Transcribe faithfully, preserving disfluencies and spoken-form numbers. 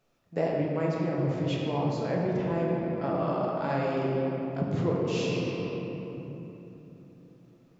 That reminds me of a fishball. So every time uh, I approach